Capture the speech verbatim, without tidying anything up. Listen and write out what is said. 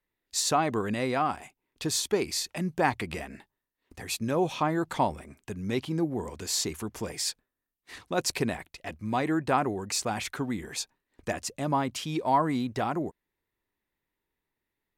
cyber and A I, to space and back again. There's no higher calling than making the world a safer place. Let's connect at mitre.org slash careers. That's M I T R E dot org.